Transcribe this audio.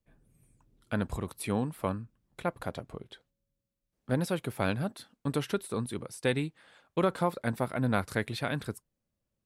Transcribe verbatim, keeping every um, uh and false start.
Eine Produktion von Klappkatapult. Wenn es euch gefallen hat, unterstützt uns über Steady oder kauft einfach eine nachträgliche Eintritts-